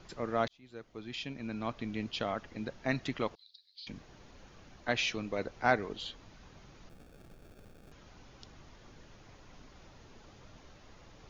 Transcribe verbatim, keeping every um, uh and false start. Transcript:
or rashis are positioned in the North Indian chart in the anti-clockwise direction, as shown by the arrows.